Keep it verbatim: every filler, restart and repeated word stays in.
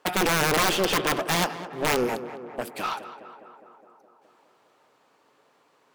I can have a relationship of at one with God.